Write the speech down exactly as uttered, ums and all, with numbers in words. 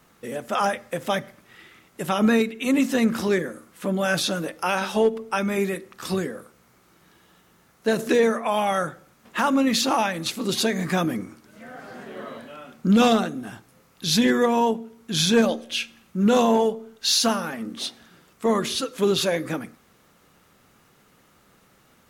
If I if I if I made anything clear from last Sunday, I hope I made it clear that there are how many signs for the second coming? Zero. None. Zero. Zilch. No signs for for the second coming.